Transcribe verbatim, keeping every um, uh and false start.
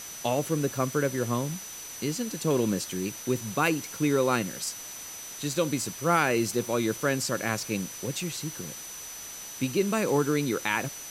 all from the comfort of your home, isn't a total mystery with Byte clear aligners. Just don't be surprised if all your friends start asking, what's your secret? Begin by ordering your at